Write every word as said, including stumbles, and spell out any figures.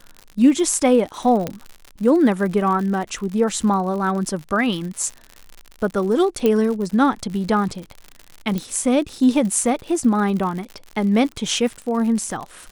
You just stay at home. You'll never get on much with your small allowance of brains." But the little tailor was not to be daunted, and he said he had set his mind on it and meant to shift for himself.